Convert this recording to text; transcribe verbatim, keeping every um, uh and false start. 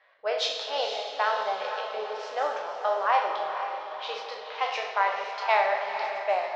When she came and found that it, it was Snowdrop alive again, she stood petrified with terror and despair.